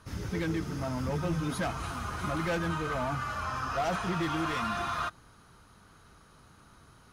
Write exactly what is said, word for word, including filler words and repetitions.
ఎందుకంటే ఇప్పుడు మనం లోపల చూసాం మల్లికార్జునపురం రాత్రి డెలివరీ అయింది.